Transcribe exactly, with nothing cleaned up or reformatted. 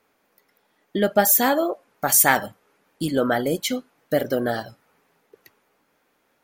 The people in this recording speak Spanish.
Lo pasado, pasado; y lo mal hecho, perdonado.